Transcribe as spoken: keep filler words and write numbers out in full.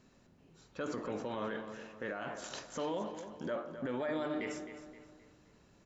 Just to confirm, wait, wait ah. So the the white one is